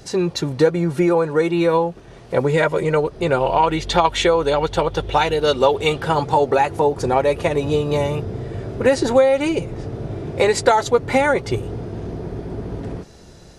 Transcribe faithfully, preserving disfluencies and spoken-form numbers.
Listen to W V O N radio, and we have, you know, you know, all these talk shows. They always talk about the plight of the low-income poor black folks and all that kind of yin-yang. But this is where it is. And it starts with parenting.